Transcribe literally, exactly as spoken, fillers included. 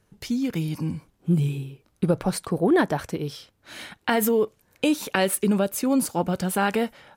Pi reden. Nee, über Post-Corona dachte ich. Also, ich als Innovationsroboter sage,